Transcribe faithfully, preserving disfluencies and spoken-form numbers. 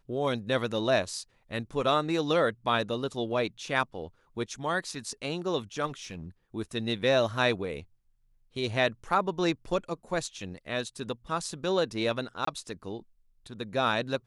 warned nevertheless, and put on the alert by the little white chapel, which marks its angle of junction with the Nivelles highway. He had probably put a question as to the possibility of an obstacle to the guide